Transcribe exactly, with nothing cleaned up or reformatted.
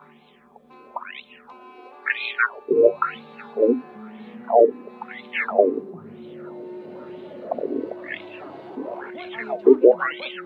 What are you talking about?